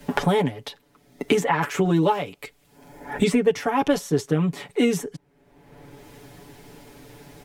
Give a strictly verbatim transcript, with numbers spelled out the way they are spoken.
planet is actually like. You see, the TRAPPIST system is